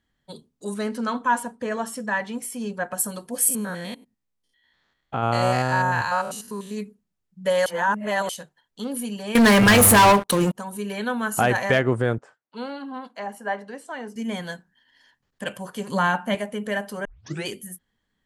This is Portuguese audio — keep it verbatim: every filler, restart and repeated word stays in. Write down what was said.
O vento não passa pela cidade em si, vai passando por cima, né? É, Ah, a, a altitude dela é a Bélgica. Em Vilhena é mais alto, então Vilhena é uma aí cidade. pega o vento. Uhum, é a cidade dos sonhos, Vilhena. Pra- Porque lá pega a temperatura